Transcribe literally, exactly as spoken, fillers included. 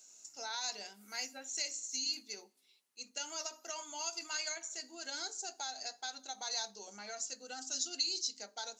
clara, mais acessível. Então, ela promove maior segurança para, para o trabalhador, maior segurança jurídica para o